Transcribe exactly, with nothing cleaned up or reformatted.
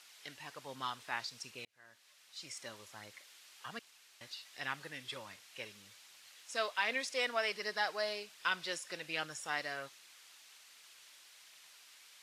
impeccable mom fashions he gave her, she still was like, I'm a bitch and I'm going to enjoy getting you. So I understand why they did it that way. I'm just going to be on the side of